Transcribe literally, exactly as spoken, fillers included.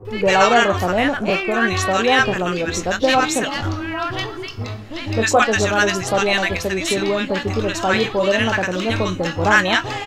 de Laura Rosalén, doctora en Història per la Universitat de Barcelona. Les quartes jornades d'Història en aquesta edició diuen per títol Espai i Poder en la Catalunya Contemporània